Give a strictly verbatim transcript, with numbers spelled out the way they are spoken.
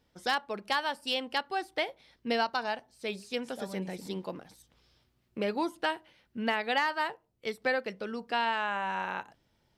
O sea, por cada cien que apueste, me va a pagar seiscientos sesenta y cinco más. Me gusta, me agrada. Espero que el Toluca